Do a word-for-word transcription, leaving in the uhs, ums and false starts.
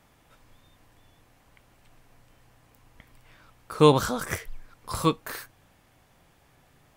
cook cook